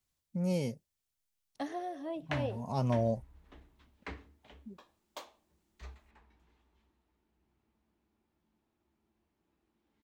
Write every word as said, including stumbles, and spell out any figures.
に、ああ、はいはい。ああの、